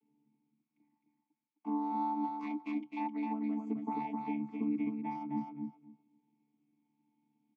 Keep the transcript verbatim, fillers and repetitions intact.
Everyone was surprised, including them.